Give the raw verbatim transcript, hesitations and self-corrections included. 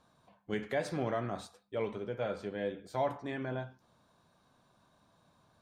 Võib Käsmu rannast jalutada edasi veel Saartneemele.